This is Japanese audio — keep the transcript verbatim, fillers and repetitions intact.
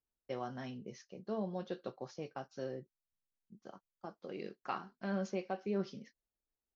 ではないんですけど、もうちょっとこう生活雑貨というか、うん、生活用品です。